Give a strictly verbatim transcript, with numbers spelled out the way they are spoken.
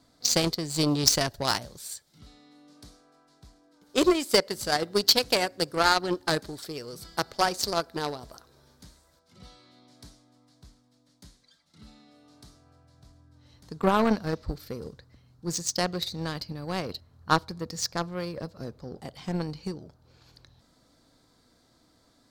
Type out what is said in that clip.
centres in New South Wales. In this episode, we check out the Grawin Opal Fields, a place like no other. The Grawin Opal Field was established in nineteen oh eight after the discovery of opal at Hammond Hill.